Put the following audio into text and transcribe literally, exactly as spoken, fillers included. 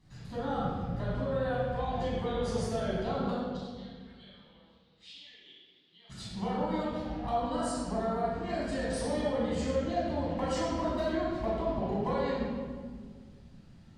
Стран, которые палки в колеса ставят, там воруют, а у нас воровать нельзя, своего ничего нету, почем продают, потом покупаем.